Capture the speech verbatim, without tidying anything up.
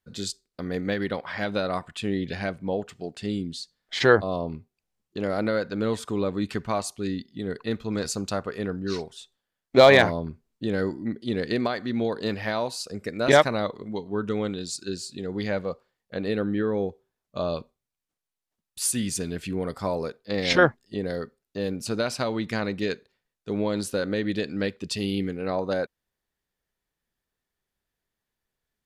I just, I mean, maybe don't have that opportunity to have multiple teams. Sure. Um, you know, I know at the middle school level, you could possibly, you know, implement some type of intramurals. Oh yeah. Um, you know, you know, it might be more in-house, and that's yep. kind of what we're doing is, is, you know, we have a, an intramural, uh, season, if you want to call it. And, sure. you know, and so that's how we kind of get the ones that maybe didn't make the team and, and all that.